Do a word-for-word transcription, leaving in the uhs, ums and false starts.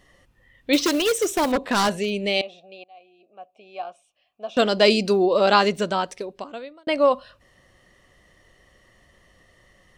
Više nisu samo Kazi, Nežnina i Matijas, znaš, ono, da idu raditi zadatke u parovima, nego